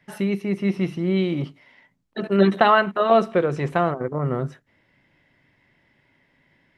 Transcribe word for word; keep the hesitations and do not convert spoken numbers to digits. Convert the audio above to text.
Sí, sí, sí, sí, sí. Pues no estaban todos, pero sí estaban algunos.